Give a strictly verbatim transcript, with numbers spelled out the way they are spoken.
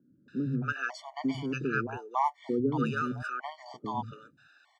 มหาชนนั่นเองหรือว่าตัวย่อของชนนั่นคือตัว